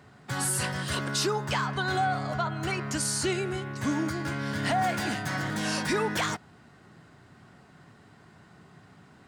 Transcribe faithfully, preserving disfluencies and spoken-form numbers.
But you got the love I need to see me through. Hey, you got